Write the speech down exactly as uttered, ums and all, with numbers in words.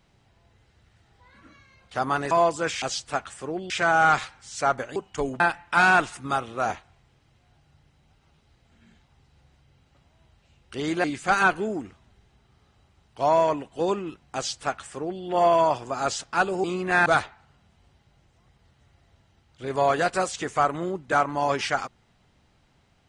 کمن سازش استغفرالله شهر سبعی توبه الف مره. قیل کیف اقول قال قل استغفر الله و اسأله این به. روایت است که فرمود در ماه شعبان